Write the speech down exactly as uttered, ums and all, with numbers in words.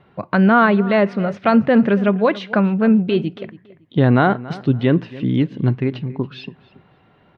Она является у нас фронтенд-разработчиком в Embedded. И она студент ФИИТ на третьем курсе.